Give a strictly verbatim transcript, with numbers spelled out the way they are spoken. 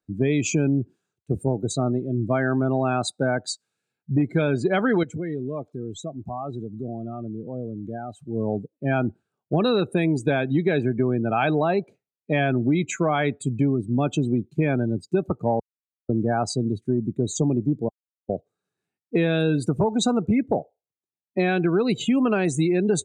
innovation, to focus on the environmental aspects, because every which way you look, there is something positive going on in the oil and gas world. And one of the things that you guys are doing that I like, and we try to do as much as we can, and it's difficult in the gas industry because so many people are, is to focus on the people and to really humanize the industry